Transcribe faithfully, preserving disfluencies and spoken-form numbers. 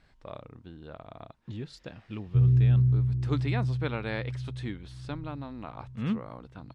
via... Just det, Love Hultén. Hultén som spelade X tvåtusen bland annat, mm. tror jag, och lite annat.